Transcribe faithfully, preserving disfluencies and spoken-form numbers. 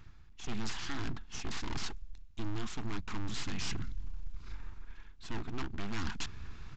She has had, she says, enough of my conversation. So it could not be that.